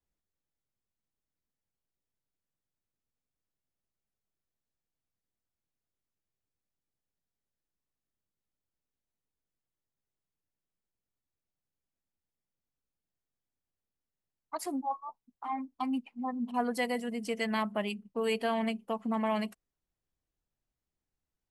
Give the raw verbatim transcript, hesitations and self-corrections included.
আচ্ছা বলো, আম- আমি তোমার ভালো জায়গায় যদি যেতে না পারি তো এটা অনেক, তখন আমার অনেক